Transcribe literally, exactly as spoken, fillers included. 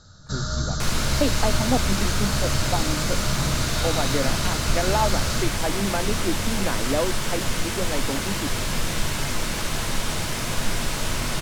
คือกี่วันติดไปทั้งหมดจริงๆคือหกวันโอ้มาเดี๋ยวนะอ่ะงั้นเล่าหน่อยติดพายุหิมะนี่คือที่ไหนแล้วใช้ชีวิตยังไงตรงที่ติด